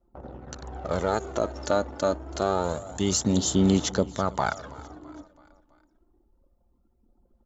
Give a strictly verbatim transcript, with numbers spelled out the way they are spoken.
Ра-та-та-та-та. Песня «Синичка папа».